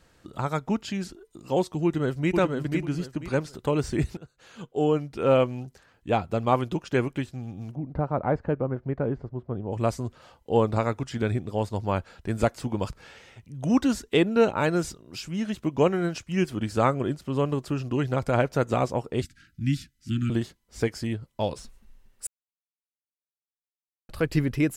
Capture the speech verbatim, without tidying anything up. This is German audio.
Haraguchis rausgeholt im Elfmeter, mit, mit dem Gesicht gebremst, tolle Szene. Und ähm, ja, dann Marvin Duksch, der wirklich einen, einen guten Tag hat, eiskalt beim Elfmeter ist, das muss man ihm auch lassen. Und Haraguchi dann hinten raus nochmal den Sack zugemacht. Gutes Ende eines schwierig begonnenen Spiels, würde ich sagen. Und insbesondere zwischendurch nach der Halbzeit sah es auch echt nicht sonderlich sexy aus. Attraktivität